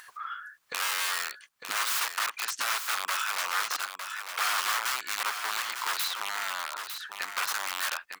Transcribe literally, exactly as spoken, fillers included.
Eh, no sé por qué estaba tan baja la bolsa. Para Adobe Hidro Público es una empresa minera.